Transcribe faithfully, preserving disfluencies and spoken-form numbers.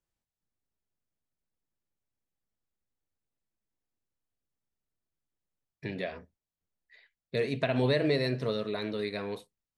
Ya. Pero, y para moverme dentro de Orlando, digamos,